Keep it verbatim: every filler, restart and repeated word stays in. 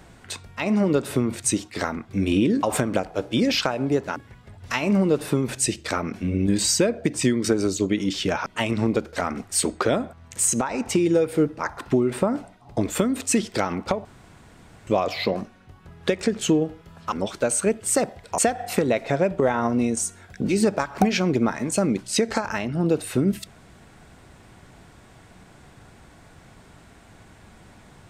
hundertfünfzig Gramm Mehl. Auf ein Blatt Papier schreiben wir dann hundertfünfzig Gramm Nüsse, beziehungsweise so wie ich hier hundert Gramm Zucker, zwei Teelöffel Backpulver und fünfzig Gramm Kakao. War's schon. Deckel zu. Noch das Rezept. Rezept für leckere Brownies. Diese Backmischung gemeinsam mit ca. hundertfünfzig